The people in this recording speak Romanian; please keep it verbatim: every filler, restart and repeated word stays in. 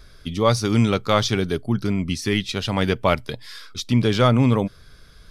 religioasă în lăcașele de cult, în biserici și așa mai departe. Știm deja, nu în România,